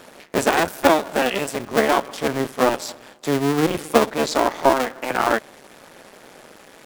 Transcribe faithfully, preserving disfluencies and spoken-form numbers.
is I felt that it is a great opportunity for us to refocus our heart and our